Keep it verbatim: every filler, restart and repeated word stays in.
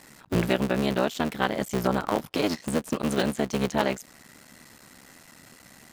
Und während bei mir in Deutschland gerade erst die Sonne aufgeht, sitzen unsere Inside Digital Experten